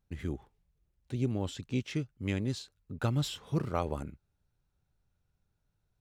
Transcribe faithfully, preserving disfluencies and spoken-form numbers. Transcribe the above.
ہیُو تہٕ یہِ موسیقی چھِ میٲنِس غمس ہُرراوان۔